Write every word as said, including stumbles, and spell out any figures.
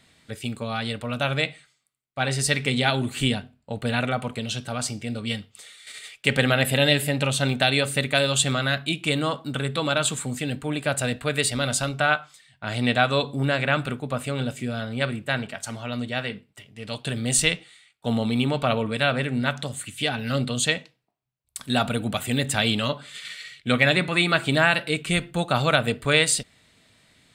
L cinco ayer por la tarde, parece ser que ya urgía operarla porque no se estaba sintiendo bien, que permanecerá en el centro sanitario cerca de dos semanas y que no retomará sus funciones públicas hasta después de Semana Santa, ha generado una gran preocupación en la ciudadanía británica. Estamos hablando ya de, de, de dos o tres meses como mínimo para volver a ver un acto oficial, ¿no? Entonces, la preocupación está ahí, ¿no? Lo que nadie podía imaginar es que pocas horas después